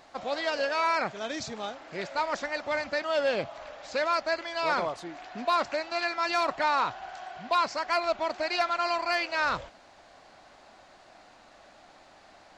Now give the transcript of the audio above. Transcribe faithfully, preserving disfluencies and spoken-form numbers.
Podía llegar. Clarísima, ¿eh? Estamos en el cuarenta y nueve. Se va a terminar. Va, sí. va a extender el Mallorca. Va a sacar de portería Manolo Reina.